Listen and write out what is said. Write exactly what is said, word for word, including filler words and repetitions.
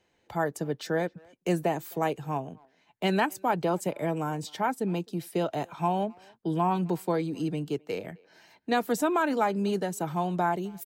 parts of a trip is that flight home. And that's why Delta Airlines tries to make you feel at home long before you even get there. Now, for somebody like me that's a homebody,